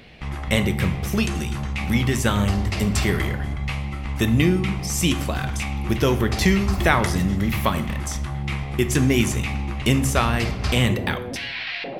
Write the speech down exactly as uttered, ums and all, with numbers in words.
and a completely redesigned interior. The new C-Class with over two thousand refinements. It's amazing inside and out.